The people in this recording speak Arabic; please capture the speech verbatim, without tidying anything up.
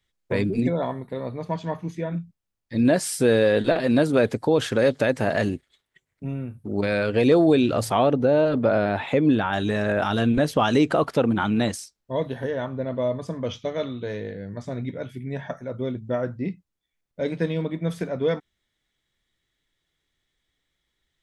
طب ليه كده فاهمني؟ يا عم كده؟ الناس ما عادش معاها فلوس يعني؟ الناس آه، لا، الناس بقت القوة الشرائية بتاعتها أقل. امم. وغلو الأسعار ده بقى حمل على على الناس وعليك أكتر من على الناس. اه دي حقيقة يا عم. ده انا ب- مثلا بشتغل آه، مثلا اجيب ألف جنيه حق الادوية اللي اتباعت دي، اجي تاني يوم اجيب نفس الادوية